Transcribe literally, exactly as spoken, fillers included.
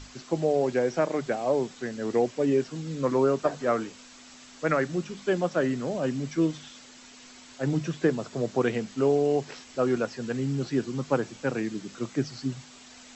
es como ya desarrollados en Europa y eso no lo veo tan viable. Bueno, hay muchos temas ahí, ¿no? Hay muchos, hay muchos temas, como por ejemplo la violación de niños y eso me parece terrible. Yo creo que eso sí